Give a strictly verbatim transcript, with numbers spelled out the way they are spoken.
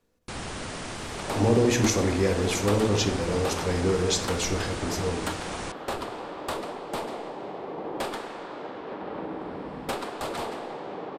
Moro y sus familiares fueron considerados traidores tras su ejecución.